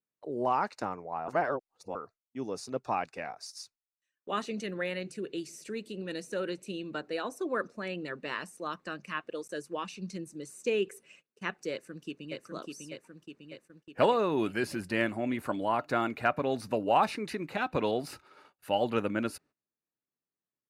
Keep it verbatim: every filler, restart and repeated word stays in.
Locked On Wildcats, you listen to podcasts. Washington ran into a streaking Minnesota team, but they also weren't playing their best. Locked On Capitals says Washington's mistakes kept it from keeping it from keeping it from keeping it from keeping it. Hello, this is Dan Homey from Locked On Capitals. The Washington Capitals fall to the Minnesota